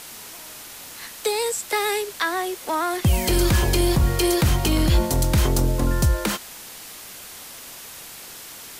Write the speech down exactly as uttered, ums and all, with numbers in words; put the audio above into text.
This time I want you, you, you, you.